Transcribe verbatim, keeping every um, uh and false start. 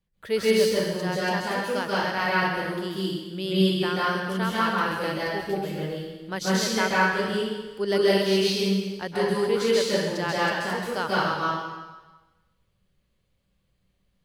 Christ ꯄꯨꯡꯖꯥ ꯆꯥꯇ꯭ꯔꯨꯛꯀ ꯇꯔꯥꯇꯔꯨꯛꯀꯤ ꯃꯦ ꯇꯥꯡ ꯀꯨꯟꯊ꯭ꯔꯥꯃꯥꯊꯣꯏꯗ ꯊꯣꯛꯈꯤꯕꯅꯤ꯫ ꯃꯁꯤꯅ ꯇꯥꯛꯄꯗꯤ ꯄꯨꯂꯀꯦꯁꯤꯟ ꯑꯗꯨ ꯈ꯭ꯔꯤꯁꯇ ꯄꯨꯡꯖꯥ ꯆꯥꯇ꯭ꯔꯨꯛꯀ